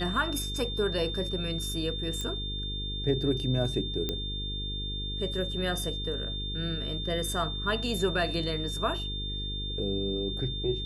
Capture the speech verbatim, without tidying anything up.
Hangi sektörde kalite mühendisliği yapıyorsun? Petrokimya sektörü. Petrokimya sektörü. Hmm, enteresan. Hangi İSO belgeleriniz var? Ee, kırk beş